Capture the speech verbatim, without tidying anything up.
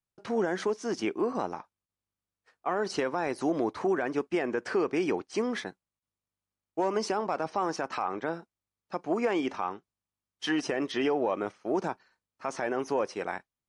突然说自己饿了，而且外祖母突然就变得特别有精神。我们想把她放下躺着，她不愿意躺，之前只有我们扶她，她才能坐起来，